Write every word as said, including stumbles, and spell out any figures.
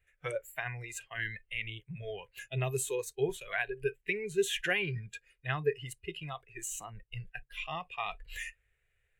her family's home anymore. Another source also added that things are strained now that he's picking up his son in a car park.